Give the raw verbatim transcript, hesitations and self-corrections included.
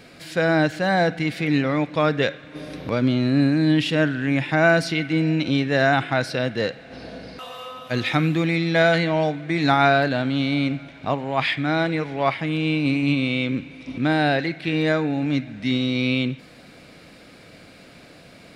النفاثات في العقد ومن شر حاسد إذا حسد. الحمد لله رب العالمين الرحمن الرحيم مالك يوم الدين.